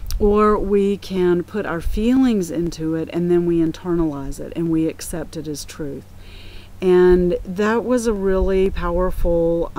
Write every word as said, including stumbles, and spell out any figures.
Or we can put our feelings into it and then we internalize it and we accept it as truth. And that was a really powerful